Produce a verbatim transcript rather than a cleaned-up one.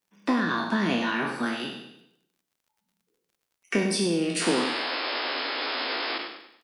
大败而回。根据处